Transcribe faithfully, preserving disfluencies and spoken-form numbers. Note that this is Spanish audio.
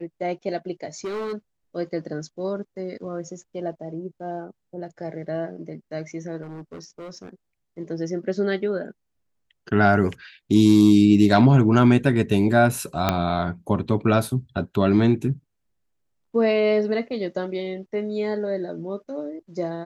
que la aplicación o de teletransporte, o a veces que la tarifa o la carrera del taxi salga muy costosa. Entonces siempre es una ayuda. Claro. Y digamos alguna meta que tengas a corto plazo actualmente. Pues mira que yo también tenía lo de las motos, ya